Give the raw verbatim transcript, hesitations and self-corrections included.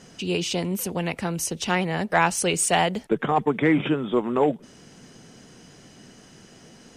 negotiations when it comes to China. Grassley said, "The complications of no